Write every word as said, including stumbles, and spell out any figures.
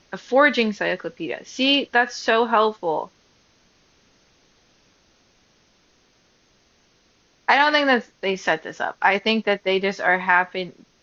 A foraging cyclopedia. See, that's so helpful. I don't think that they set this up. I think that they just are happy.